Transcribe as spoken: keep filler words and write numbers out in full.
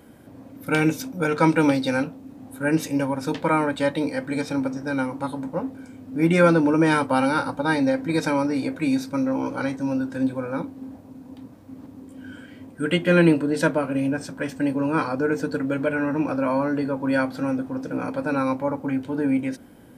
Friends, welcome to my channel. Friends, இந்த ஒரு சூப்பரான chatting application பத்தி தான் நாங்க பார்க்க போறோம். வீடியோ வந்து முழுமையா பாருங்க. அப்பதான் இந்த application வந்து எப்படி யூஸ் பண்றோம் அனைத்தும் வந்து தெரிஞ்சுக்கலாம். YouTube channel நீங்க புதுசா பார்க்கறீங்கன்னா subscribe பண்ணிக்கோங்க. அதோட சுத்தர bell button வரும். அதுல ஆல்ரெடி இருக்கக்கூடிய ஆப்ஷன் வந்து கொடுத்துருங்க. அப்பதான் நாங்க போடக்கூடிய புது வீடியோஸ்